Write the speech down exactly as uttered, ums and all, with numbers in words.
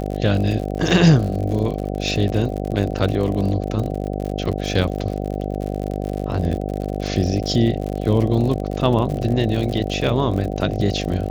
Yani bu şeyden, mental yorgunluktan çok şey yaptım. Hani fiziki yorgunluk tamam, dinleniyorsun geçiyor ama mental geçmiyor.